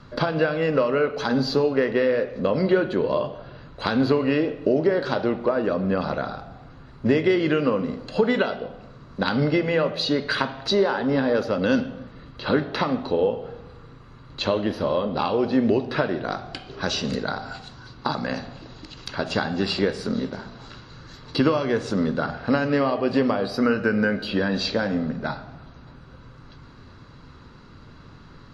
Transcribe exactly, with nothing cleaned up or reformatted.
판장이 너를 관속에게 넘겨주어 관속이 옥에 가둘까 염려하라. 내게 이르노니 홀이라도 남김이 없이 갚지 아니하여서는 결탄코 저기서 나오지 못하리라 하시니라. 아멘. 같이 앉으시겠습니다. 기도하겠습니다. 하나님 아버지 말씀을 듣는 귀한 시간입니다.